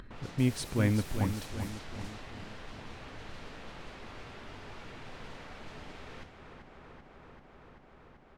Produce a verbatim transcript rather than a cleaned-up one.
Let me explain the point.